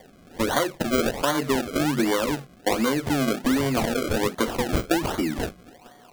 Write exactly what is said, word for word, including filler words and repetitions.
It has to be a hybrid embryo or making the D N A of a different species.